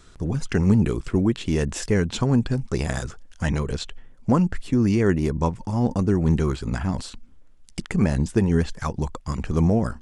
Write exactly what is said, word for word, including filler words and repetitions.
The western window through which he had stared so intently has, I noticed, one peculiarity above all other windows in the house. It commands the nearest outlook onto the moor.